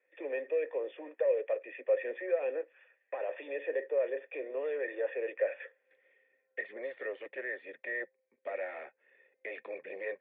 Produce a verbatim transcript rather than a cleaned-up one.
instrumento de consulta o de participación ciudadana para fines electorales, que no debería ser el caso. Exministro, ¿eso quiere decir que para el cumplimiento